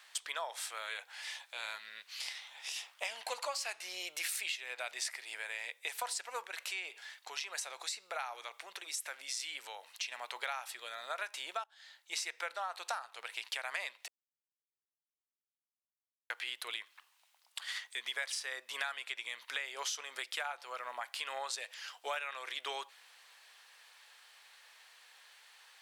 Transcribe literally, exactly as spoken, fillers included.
spin-off, um, è un qualcosa di difficile da descrivere, e forse proprio perché Kojima è stato così bravo dal punto di vista visivo, cinematografico, della narrativa, gli si è perdonato tanto, perché chiaramente capitoli, diverse dinamiche di gameplay o sono invecchiate o erano macchinose o erano ridotte